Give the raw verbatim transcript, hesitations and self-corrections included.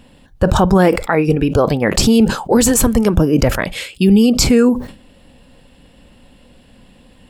the public? Are you going to be building your team? Or is it something completely different? You need to